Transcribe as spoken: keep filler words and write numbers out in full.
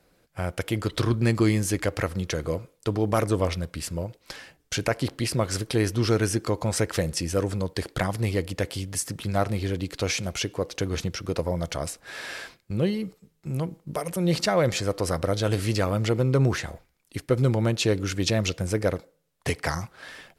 takiego trudnego języka prawniczego. To było bardzo ważne pismo. Przy takich pismach zwykle jest duże ryzyko konsekwencji, zarówno tych prawnych, jak i takich dyscyplinarnych, jeżeli ktoś na przykład czegoś nie przygotował na czas. No i no, bardzo nie chciałem się za to zabrać, ale wiedziałem, że będę musiał. I w pewnym momencie, jak już wiedziałem, że ten zegar tyka,